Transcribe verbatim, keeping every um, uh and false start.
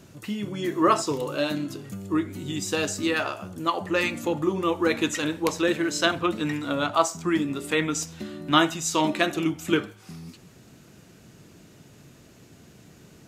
Pee Wee Russell, and he says, yeah, now playing for Blue Note Records, and it was later sampled in uh, Us Three in the famous nineties song Cantaloupe Flip.